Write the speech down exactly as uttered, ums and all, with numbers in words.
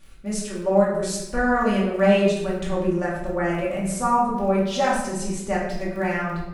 Mister Lord was thoroughly enraged when Toby left the wagon and saw the boy just as he stepped to the ground.